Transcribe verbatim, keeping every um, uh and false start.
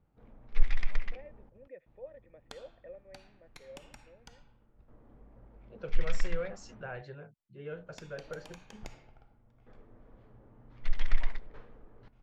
A praia do Gunga é fora de Maceió? Ela não é em Maceió, não, né? Então, porque Maceió é a cidade, né? E aí a cidade parece que é